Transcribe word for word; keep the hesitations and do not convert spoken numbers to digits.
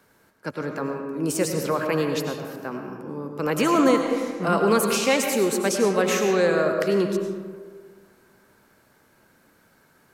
которые там Министерством здравоохранения Штатов там понаделаны. У нас, к счастью, спасибо большое, клиники